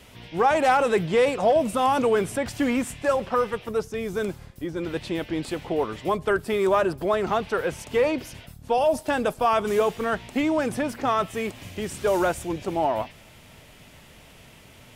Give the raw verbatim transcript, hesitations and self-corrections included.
Right out of the gate, holds on to win six two. He's still perfect for the season. He's into the championship quarters. one thirteen, he led as Blaine Hunter escapes, falls ten to five in the opener. He wins his consi. He's still wrestling tomorrow.